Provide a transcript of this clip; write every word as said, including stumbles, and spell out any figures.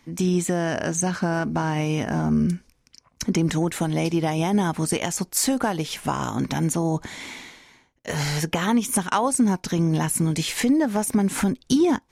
diese Sache bei ähm, dem Tod von Lady Diana, wo sie erst so zögerlich war und dann so äh, gar nichts nach außen hat dringen lassen. Und ich finde, was man von ihr